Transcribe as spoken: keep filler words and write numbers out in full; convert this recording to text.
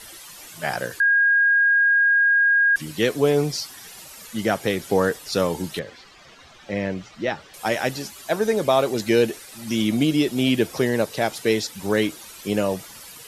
matter. If you get wins, you got paid for it, so who cares? And yeah, I, I just, everything about it was good. The immediate need of clearing up cap space, great. You know,